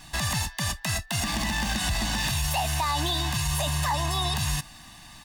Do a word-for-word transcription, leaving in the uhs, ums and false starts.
絶対に絶対に